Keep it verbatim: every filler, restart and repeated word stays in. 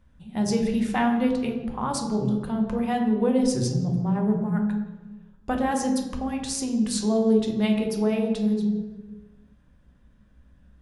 as if he found it impossible to comprehend the witticism of my remark, but as its point seemed slowly to make its way to his